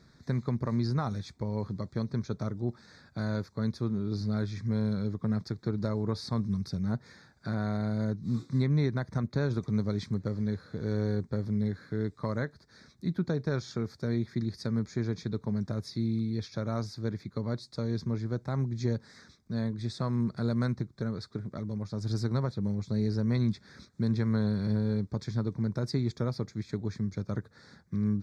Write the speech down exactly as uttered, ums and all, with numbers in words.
ten kompromis znaleźć. Po chyba piątym przetargu w końcu znaleźliśmy wykonawcę, który dał rozsądną cenę. Niemniej jednak tam też dokonywaliśmy pewnych, pewnych korekt i tutaj też w tej chwili chcemy przyjrzeć się dokumentacji i jeszcze raz zweryfikować, co jest możliwe tam, gdzie, gdzie są elementy, które, z których albo można zrezygnować, albo można je zamienić. Będziemy patrzeć na dokumentację i jeszcze raz oczywiście ogłosimy przetarg